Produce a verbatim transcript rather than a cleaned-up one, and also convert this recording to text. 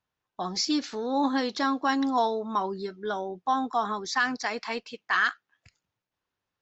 黃師傅去將軍澳茂業路幫個後生仔睇跌打